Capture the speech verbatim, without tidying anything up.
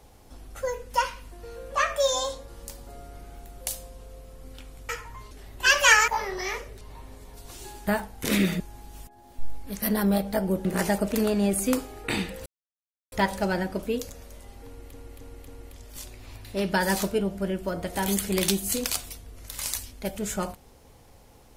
এখানে আমি একটা গোটা বাঁধাকপি নিয়ে নিয়েছি, টাটকা বাঁধাকপি। এই বাঁধাকপির উপরের পর্দাটা আমি ফেলে দিচ্ছি, এটা একটু শক্ত।